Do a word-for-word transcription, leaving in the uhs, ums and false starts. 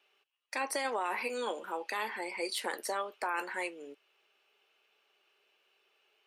家姐話興隆後街係喺長洲，但係唔